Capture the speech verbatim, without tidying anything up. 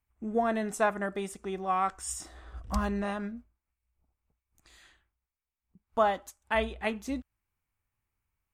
one and seven are basically locks on them. But I I did